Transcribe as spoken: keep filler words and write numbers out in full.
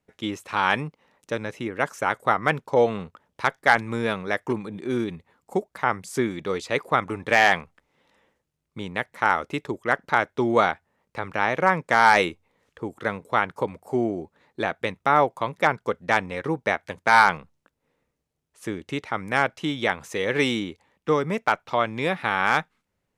ากีสถานเจ้าหน้าที่รักษาความมั่นคงพรรคการเมืองและกลุ่มอื่นๆคุกคามสื่อโดยใช้ความรุนแรงมีนักข่าวที่ถูกลักพาตัวทำร้ายร่างกายถูกรังควานข่มขู่และเป็นเป้าของการกดดันในรูปแบบต่างๆสื่อที่ทำหน้าที่อย่างเสรีโดยไม่ตัดทอนเนื้อหา